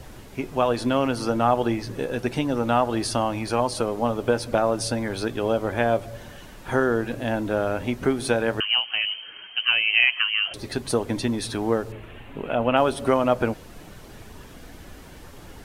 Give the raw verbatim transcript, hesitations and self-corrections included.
He, while he's known as the novelty, uh, the king of the novelty song, he's also one of the best ballad singers that you'll ever have heard, and uh, he proves that every he still continues to work. Uh, when I was growing up in